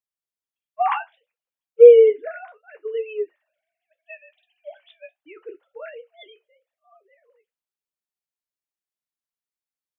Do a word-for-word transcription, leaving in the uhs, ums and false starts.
What? Please, I believe you can play anything on there.